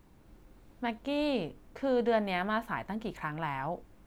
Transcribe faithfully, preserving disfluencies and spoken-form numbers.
แม็กกี้คือเดือนนี้มาสายตั้งกี่ครั้งแล้ว